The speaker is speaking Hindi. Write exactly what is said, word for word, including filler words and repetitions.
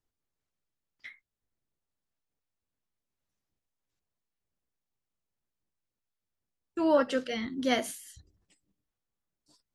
टू हो चुके हैं, यस।